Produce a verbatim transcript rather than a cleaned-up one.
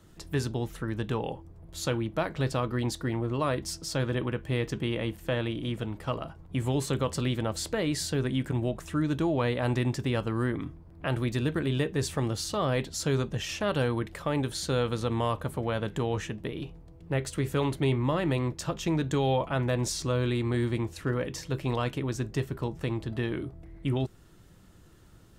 visible through the door. So we backlit our green screen with lights so that it would appear to be a fairly even colour. You've also got to leave enough space so that you can walk through the doorway and into the other room. And we deliberately lit this from the side so that the shadow would kind of serve as a marker for where the door should be. Next we filmed me miming touching the door and then slowly moving through it, looking like it was a difficult thing to do. You all